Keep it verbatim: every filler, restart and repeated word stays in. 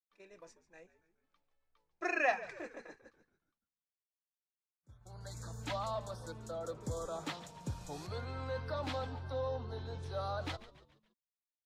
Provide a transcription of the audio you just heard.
अकेले बस इतना ही। मिलने का मन तो मिल जाना।